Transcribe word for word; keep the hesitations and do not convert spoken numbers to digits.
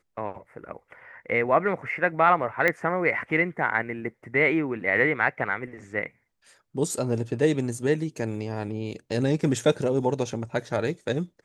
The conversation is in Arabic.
اه في الاول. إيه، وقبل ما اخش لك بقى على مرحله ثانوي، احكي لي انت عن الابتدائي والاعدادي معاك كان عامل ازاي. بص، انا الابتدائي بالنسبه لي كان يعني انا يمكن مش فاكر قوي برضه عشان ما اضحكش عليك، فاهم؟